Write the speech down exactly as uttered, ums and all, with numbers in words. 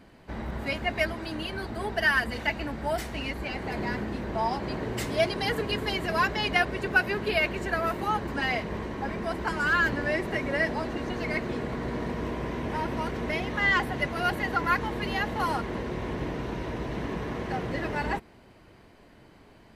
Feita pelo menino do Brás. Ele tá aqui no posto, tem esse F H aqui top. E ele mesmo que fez, eu amei. Daí eu pedi pra vir o quê? Aqui tirar uma foto, né? Pra me postar lá no meu Instagram. Ó, deixa eu chegar aqui. Uma foto bem massa. Depois vocês vão lá conferir a foto. Então, deixa eu parar.